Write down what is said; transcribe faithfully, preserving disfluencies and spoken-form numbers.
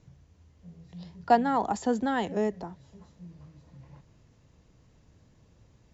канал осознай это